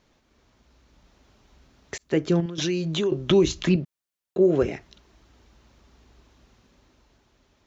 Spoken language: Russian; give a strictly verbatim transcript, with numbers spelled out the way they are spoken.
Кстати, он уже идет, дождь, ты б***ковая.